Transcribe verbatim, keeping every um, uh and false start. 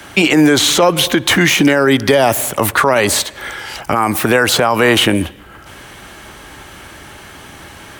in the substitutionary death of Christ um, for their salvation.